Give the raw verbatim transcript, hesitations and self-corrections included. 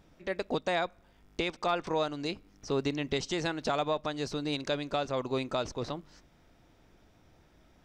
ఏంటంటే కొత్త app tape call pro అని ఉంది. సో దీన్ని నేను టెస్ట్ చేశాను, చాలా బాగా పనిచేస్తుంది incoming calls out going calls కోసం.